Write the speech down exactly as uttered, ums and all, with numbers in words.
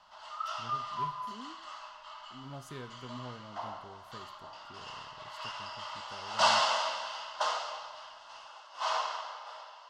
Vad roligt. Mm. Man ser, de har ju någonting på Facebook, Stockholm Tekniker.